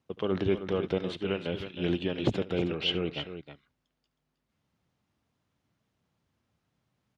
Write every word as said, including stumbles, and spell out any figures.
por el director Denis Villeneuve y el guionista Taylor Sheridan.